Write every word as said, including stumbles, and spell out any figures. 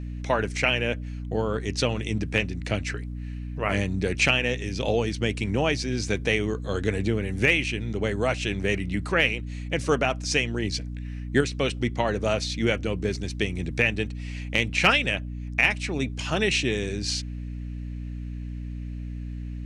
part of China or its own independent country. Right. And uh, China is always making noises that they were, are going to do an invasion the way Russia invaded Ukraine, and for about the same reason. You're supposed to be part of us. You have no business being independent. And China actually punishes